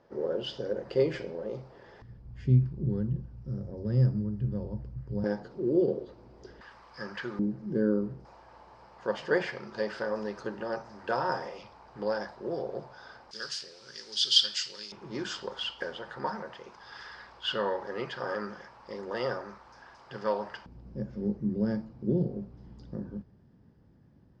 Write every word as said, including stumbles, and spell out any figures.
was that occasionally sheep would, uh, a lamb would develop black wool. And to their frustration, they found they could not dye black wool. Therefore, it was essentially useless as a commodity. So anytime a lamb developed black wool, uh,